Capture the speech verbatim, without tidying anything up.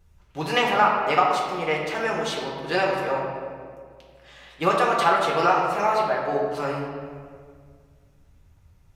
모든 행사나 내가 하고 싶은 일에 참여해보시고 도전해보세요. 이것저것 자료 재거나 생각하지 말고 우선